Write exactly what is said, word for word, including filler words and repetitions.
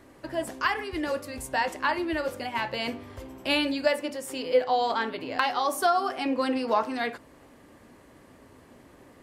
because I don't even know what to expect. I don't even know what's gonna happen, and you guys get to see it all on video. I also am going to be walking the red carpet